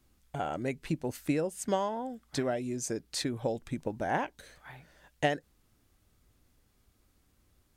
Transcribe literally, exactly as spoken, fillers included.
uh, make people feel small? Right. Do I use it to hold people back? Right. And